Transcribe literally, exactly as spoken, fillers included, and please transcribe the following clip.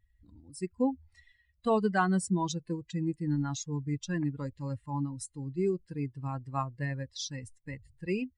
muziku. To od danas možete učiniti na naš uobičajeni broj telefona u studiju tri dva dva devet šest pet tri